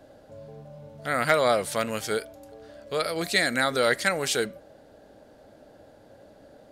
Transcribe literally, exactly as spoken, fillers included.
I don't know, I had a lot of fun with it. Well, we can't now, though. I kind of wish I